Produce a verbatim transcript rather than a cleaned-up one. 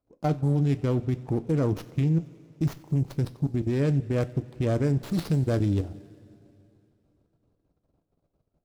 Agune gaubeko erauzkin, hizkuntza eskubideen behatokiaren zuzendaria.